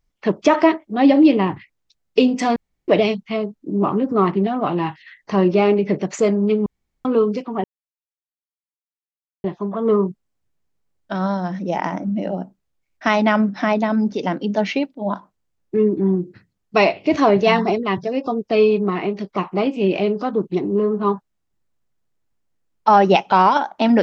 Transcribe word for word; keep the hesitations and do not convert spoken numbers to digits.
thực chất á, nó giống như là intern vậy đây, theo bọn nước ngoài thì nó gọi là thời gian đi thực tập sinh, nhưng mà có lương chứ không phải là không có lương. À, dạ em hiểu rồi. Hai năm, hai năm chị làm internship luôn ạ. Ừ, ừ. Vậy cái thời gian mà em làm cho cái công ty mà em thực tập đấy thì em có được nhận lương không? Ờ dạ có, em được